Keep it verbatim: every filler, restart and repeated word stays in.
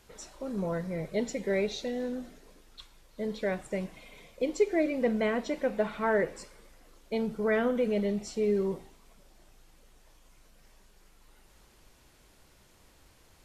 One more here. Integration. Interesting. Integrating the magic of the heart and grounding it into